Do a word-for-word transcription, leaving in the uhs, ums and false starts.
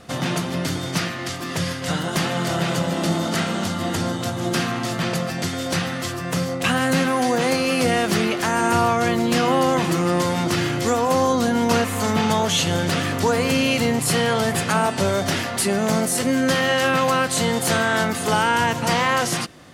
Sitting there watching time fly past.